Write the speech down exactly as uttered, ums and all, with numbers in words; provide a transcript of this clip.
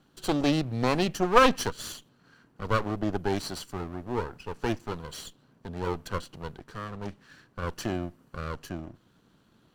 to lead many to righteousness. Now that will be the basis for reward. So faithfulness in the Old Testament economy uh, to uh, to